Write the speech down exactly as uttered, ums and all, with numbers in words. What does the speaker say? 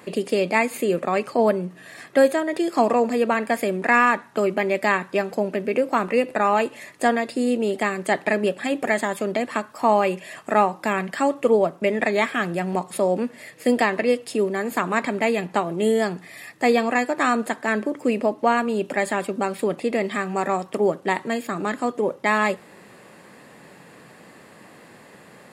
เอ ที เค ได้สี่ร้อยคนโดยเจ้าหน้าที่ของโรงพยาบาลเกษมราษฎร์โดยบรรยากาศยังคงเป็นไปด้วยความเรียบร้อยเจ้าหน้าที่มีการจัดระเบียบให้ประชาชนได้พักคอยรอการเข้าตรวจเว้นระยะห่างอย่างเหมาะสมซึ่งการเรียกคิวนั้นสามารถทำได้อย่างต่อเนื่องแต่อย่างไรก็ตามจากการพูดคุยพบว่ามีประชาชนบางส่วนที่เดินทางมารอตรวจและไม่สามารถเข้าตรวจได้